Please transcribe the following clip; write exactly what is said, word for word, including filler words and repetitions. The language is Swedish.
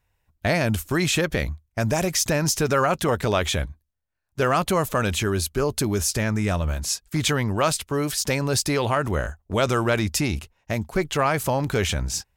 And free shipping, and that extends to their outdoor collection. Their outdoor furniture is built to withstand the elements, featuring rust-proof stainless steel hardware, weather-ready teak, and quick-dry foam cushions.